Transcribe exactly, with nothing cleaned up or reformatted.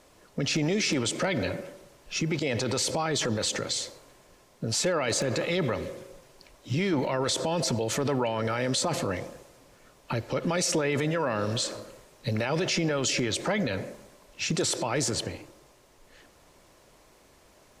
When she knew she was pregnant, she began to despise her mistress. Then Sarai said to Abram, "You are responsible for the wrong I am suffering. I put my slave in your arms, and now that she knows she is pregnant, she despises me."